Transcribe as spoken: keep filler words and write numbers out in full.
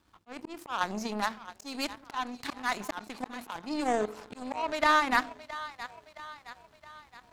เฮ้ยพี่ฝากจริงๆนะชีวิตการทำงานอีกสามสิบคนมันฝากพี่อยู่อยู่โง่ไม่ได้นะ